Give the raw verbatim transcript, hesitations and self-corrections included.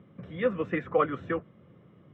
Você escolhe o seu